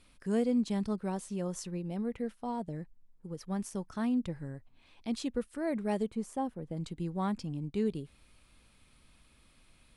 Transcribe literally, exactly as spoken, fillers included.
Good and gentle Graciosa remembered her father, who was once so kind to her, and she preferred rather to suffer than to be wanting in duty.